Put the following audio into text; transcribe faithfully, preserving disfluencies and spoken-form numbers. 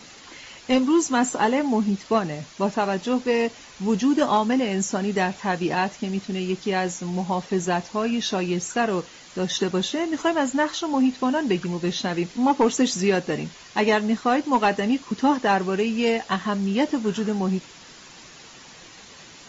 امروز مسئله محیطبانه. با توجه به وجود عامل انسانی در طبیعت که میتونه یکی از محافظت‌های شایسته رو داشته باشه، میخوایم از نقش محیطبانان بگیم و بشنویم. ما پرسش زیاد داریم. اگر میخواید مقدمه کوتاه درباره اهمیت وجود محیط